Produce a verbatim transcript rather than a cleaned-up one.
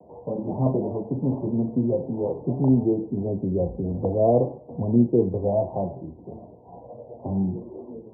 और यहाँ पे देखो कितनी खिदमत की जाती है, कितनी जो चीज़ें की जाती हैं बगैर मनी के, बगैर हर चीज़ के। हम